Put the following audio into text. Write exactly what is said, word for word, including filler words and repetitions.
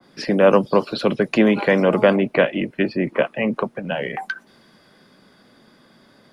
Designaron profesor de química inorgánica y física en Copenhague.